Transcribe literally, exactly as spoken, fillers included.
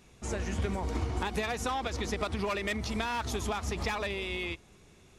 Ça justement intéressant parce que c'est pas toujours les mêmes qui marquent. Ce soir c'est Karl et